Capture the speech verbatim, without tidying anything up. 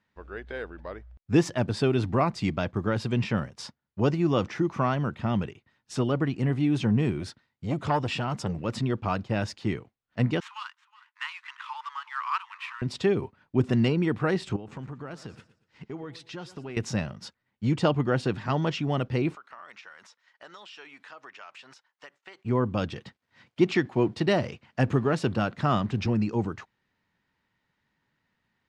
Have a great day, everybody. This episode is brought to you by Progressive Insurance. Whether you love true crime or comedy, celebrity interviews or news, you call the shots on what's in your podcast queue. And guess what? Now you can call them on your auto insurance too with the Name Your Price tool from Progressive. It works just the way it sounds. You tell Progressive how much you want to pay for car insurance, and they'll show you coverage options that fit your budget. Get your quote today at progressive dot com to join the over